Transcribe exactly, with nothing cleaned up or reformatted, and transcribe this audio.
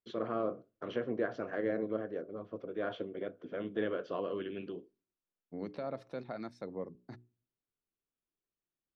بصراحة أنا شايف إن دي أحسن حاجة يعني الواحد يعملها الفترة دي، عشان بجد فاهم الدنيا بقت صعبة أوي اليومين دول. وتعرف تلحق نفسك برضه.